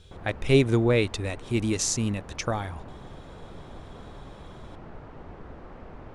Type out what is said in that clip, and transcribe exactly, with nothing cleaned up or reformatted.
I paved the way to that hideous scene at the trial.